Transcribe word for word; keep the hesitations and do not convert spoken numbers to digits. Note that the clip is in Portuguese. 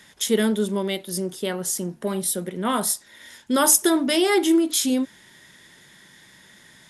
tirando os momentos em que ela se impõe sobre nós, nós também admitimos